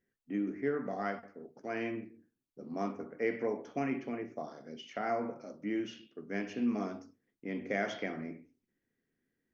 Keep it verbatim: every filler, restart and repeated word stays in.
do hereby proclaim the month of April twenty twenty-five as Child Abuse Prevention Month in Cass County,